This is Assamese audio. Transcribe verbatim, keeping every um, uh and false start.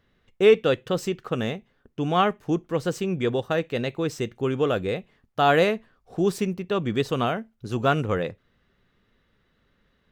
এই তথ্যশ্বীটখনে তোমাৰ ফুড প্ৰচেছিং ব্যৱসায় কেনেকৈ ছেট কৰিব লাগে তাৰে সুচিন্তিত বিবেচনাৰ যোগান ধৰে।